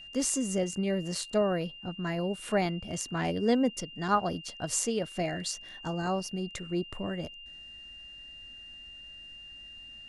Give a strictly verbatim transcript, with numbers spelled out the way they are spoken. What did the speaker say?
This is as near the story of my old friend as my limited knowledge of sea affairs allows me to report it.